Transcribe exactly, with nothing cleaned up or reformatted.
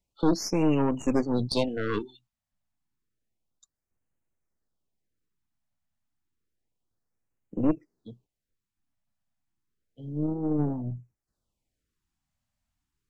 Assim, de dois mil e dezenove. Hum.